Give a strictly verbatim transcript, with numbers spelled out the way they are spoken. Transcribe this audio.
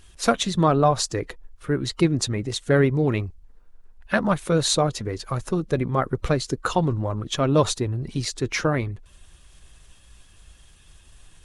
Such is my last stick, for it was given to me this very morning. At my first sight of it, I thought that it might replace the common one which I lost in an Easter train.